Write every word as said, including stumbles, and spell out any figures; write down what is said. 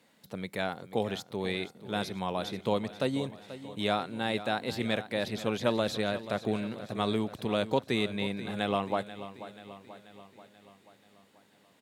mikä kohdistui länsimaalaisiin toimittajiin. Ja näitä esimerkkejä siis oli sellaisia, että kun tämä Luke tulee kotiin, niin hänellä on vaikka